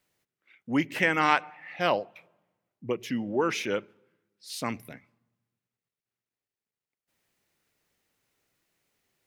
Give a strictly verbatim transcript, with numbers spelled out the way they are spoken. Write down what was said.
We cannot help but to worship something.